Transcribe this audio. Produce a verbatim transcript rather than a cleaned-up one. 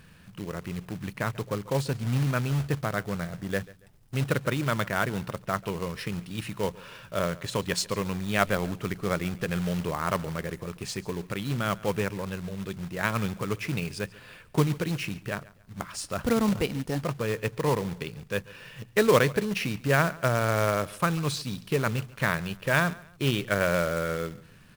Ora viene pubblicato qualcosa di minimamente paragonabile, mentre prima magari un trattato scientifico, eh, che so, di astronomia aveva avuto l'equivalente nel mondo arabo, magari qualche secolo prima, può averlo nel mondo indiano, in quello cinese, con i Principia basta. Prorompente. Proprio è, è prorompente. E allora i Principia eh, fanno sì che la meccanica e... Eh,